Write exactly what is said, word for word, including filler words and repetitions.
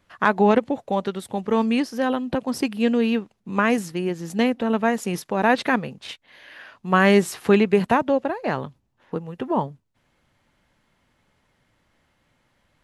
Agora, por conta dos compromissos, ela não está conseguindo ir mais vezes, né? Então ela vai assim, esporadicamente. Mas foi libertador para ela. Foi muito bom.